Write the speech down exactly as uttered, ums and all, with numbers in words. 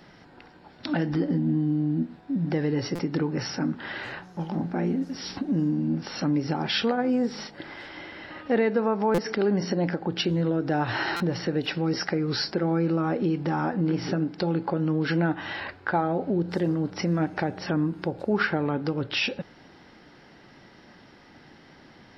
devedeset druge sam, ovaj, sam izašla iz redova vojske, ili mi se nekako činilo da, da se već vojska i ustrojila i da nisam toliko nužna kao u trenucima kad sam pokušala doći